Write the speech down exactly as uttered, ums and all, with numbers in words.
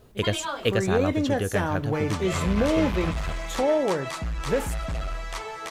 เอกสารเอกสารเราเป็นชุดเดียวกันครับทั้งคู่